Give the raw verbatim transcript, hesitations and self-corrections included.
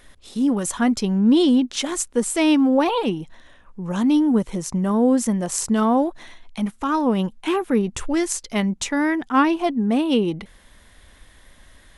He was hunting me just the same way, running with his nose in the snow and following every twist and turn I had made.